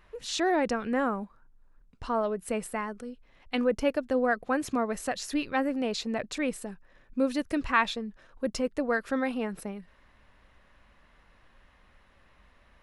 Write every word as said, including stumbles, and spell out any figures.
Sure, I don't know, Paula would say sadly, and would take up the work once more with such sweet resignation that Teresa, moved with compassion, would take the work from her hands, saying,